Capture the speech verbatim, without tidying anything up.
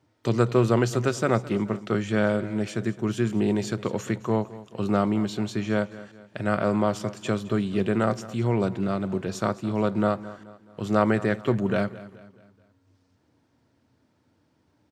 Tohleto zamyslete se nad tím, protože než se ty kurzy změní, než se to OFICO oznámí, myslím si, že N A L má snad čas do jedenáctého ledna nebo desátého ledna oznámit, jak to bude.